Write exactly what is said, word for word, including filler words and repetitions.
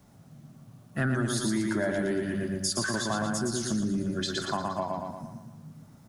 M. Bruce Lee graduated in social sciences from the University of Hong Kong.